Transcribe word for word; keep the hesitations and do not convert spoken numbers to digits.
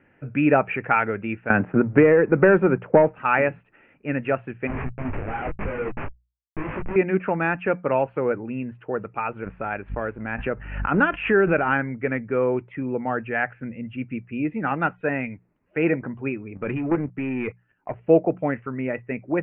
beat up Chicago defense. The Bear, the Bears are the twelfth highest in adjusted fantasy points allowed. So basically a neutral matchup, but also it leans toward the positive side as far as the matchup. I'm not sure that I'm gonna go to Lamar Jackson in G P Ps. You know, I'm not saying fade him completely, but he wouldn't be a focal point for me, I think, with